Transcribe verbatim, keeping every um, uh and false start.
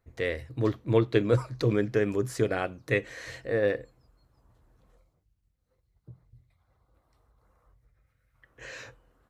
Te- mol- molto, molto, molto emozionante. Eh,